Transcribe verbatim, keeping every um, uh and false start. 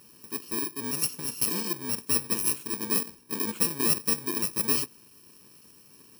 بتلاقي ان احنا هنيجي بنرتد العصر بدائي، الانسان بيرتد الى طبيعة